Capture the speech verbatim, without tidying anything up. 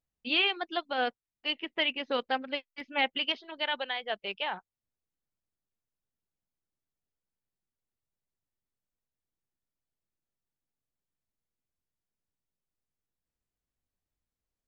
ये मतलब अ, कि, किस तरीके से होता है, मतलब इसमें एप्लीकेशन वगैरह बनाए जाते हैं क्या?